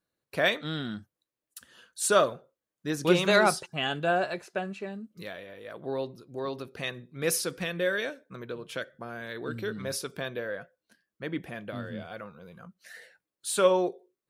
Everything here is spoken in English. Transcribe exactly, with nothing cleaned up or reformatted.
Okay. Mm. So this was game there was... a Panda expansion? Yeah, yeah, yeah. World, World of Pan, Mists of Pandaria. Let me double check my work mm-hmm. here. Mists of Pandaria, maybe Pandaria. Mm-hmm. I don't really know. So